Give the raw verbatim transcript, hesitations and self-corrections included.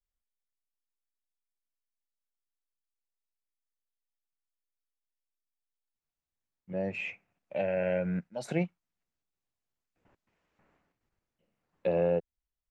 ماشي. آم، مصري. آه،